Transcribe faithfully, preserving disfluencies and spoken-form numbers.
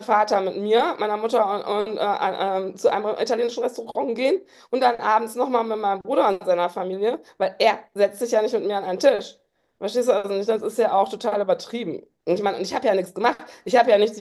Vater mit mir, meiner Mutter und, und äh, äh, zu einem italienischen Restaurant gehen und dann abends nochmal mit meinem Bruder und seiner Familie, weil er setzt sich ja nicht mit mir an einen Tisch. Verstehst du also nicht? Das ist ja auch total übertrieben. Und ich meine, und ich habe ja nichts gemacht. Ich habe ja nichts